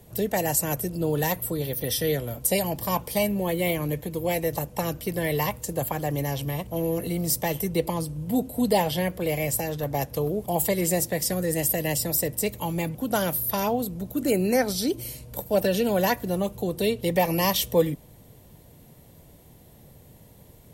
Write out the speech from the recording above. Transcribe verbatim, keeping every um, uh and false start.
Tu sais, puis à la santé de nos lacs, il faut y réfléchir, là. Tu sais, on prend plein de moyens. On n'a plus le droit d'être à tant de pieds d'un lac, tu sais, de faire de l'aménagement. On, les municipalités dépensent beaucoup d'argent pour les rinçages de bateaux. On fait les inspections des installations septiques. On met beaucoup d'emphase, beaucoup d'énergie pour protéger nos lacs. Puis de notre côté, les bernaches polluent.